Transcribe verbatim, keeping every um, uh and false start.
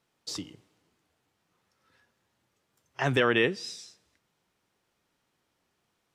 C. And there it is.